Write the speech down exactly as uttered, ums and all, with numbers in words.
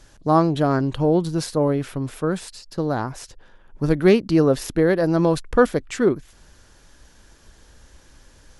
Long John told the story from first to last, with a great deal of spirit and the most perfect truth.